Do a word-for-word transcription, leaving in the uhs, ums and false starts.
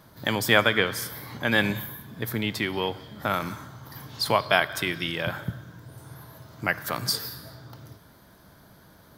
and we'll see how that goes. And then if we need to, we'll um, swap back to the uh, microphones.